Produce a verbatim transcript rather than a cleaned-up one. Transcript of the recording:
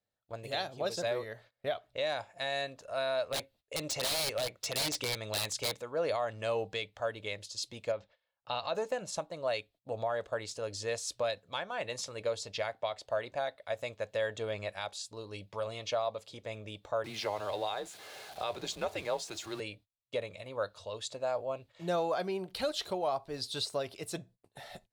when the yeah, GameCube was, was out. Year. Yeah, yeah, and uh, like in today, like today's gaming landscape, there really are no big party games to speak of, uh, other than something like well, Mario Party still exists, but my mind instantly goes to Jackbox Party Pack. I think that they're doing an absolutely brilliant job of keeping the party genre alive, uh, but there's nothing else that's really getting anywhere close to that one. No, I mean couch co-op is just like it's a.